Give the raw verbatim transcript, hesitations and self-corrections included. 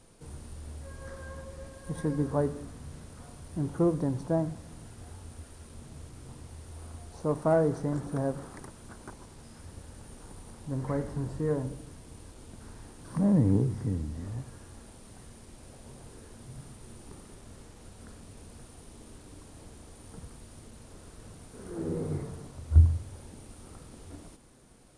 It should be quite improved in strength. So far he seems to have been quite sincere. No, he is sincere.